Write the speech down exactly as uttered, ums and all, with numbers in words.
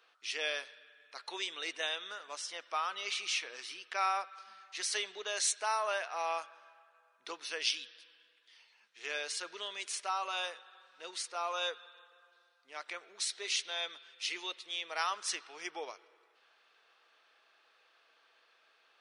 že takovým lidem vlastně Pán Ježíš říká, že se jim bude stále a dobře žít. Že se budou mít stále, neustále v nějakém úspěšném životním rámci pohybovat.